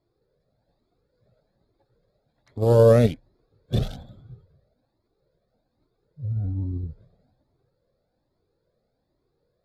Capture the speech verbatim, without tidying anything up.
All right. Um,